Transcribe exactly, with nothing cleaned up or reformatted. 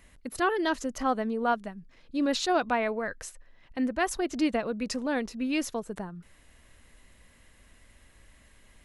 It's not enough to tell them you love them. You must show it by your works, and the best way to do that would be to learn to be useful to them.